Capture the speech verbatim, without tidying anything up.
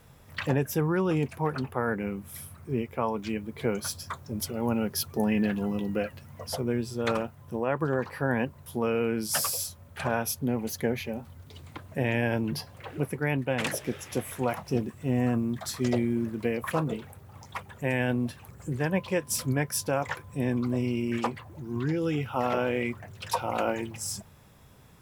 And it's a really important part of the ecology of the coast, and so I want to explain it a little bit. So there's uh, the Labrador Current flows past Nova Scotia, and with the Grand Banks gets deflected into the Bay of Fundy. And then it gets mixed up in the really high tides